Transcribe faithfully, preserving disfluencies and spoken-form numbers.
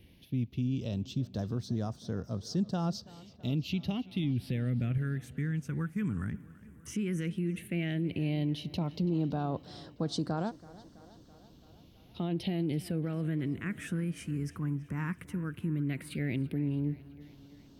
V P and Chief Diversity Officer of Cintas, and she talked to you, Sarah, about her experience at Workhuman, right? She is a huge fan, and she talked to me about what she got up. Content is so relevant, and actually she is going back to Workhuman next year and bringing